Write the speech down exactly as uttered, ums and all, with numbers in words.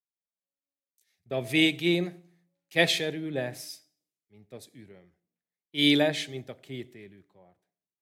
De a végén keserű lesz, mint az üröm, éles, mint a kétélű kard.